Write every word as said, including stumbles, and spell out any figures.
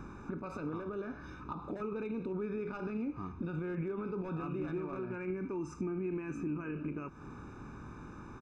आपके पास अवेलेबल है, आप कॉल करेंगे तो भी दिखा देंगे। हाँ। तो वीडियो में तो बहुत जल्दी आने वाला है, करेंगे तो उसमें भी मैं सिल्वर रेप्लिका